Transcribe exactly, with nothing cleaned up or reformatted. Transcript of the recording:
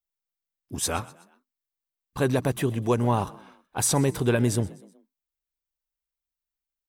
Où ça? Près de la pâture du Bois Noir, à cent mètres de la maison.